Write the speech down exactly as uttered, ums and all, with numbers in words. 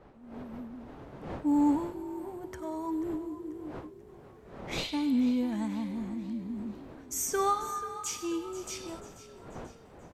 梧桐山远锁清秋，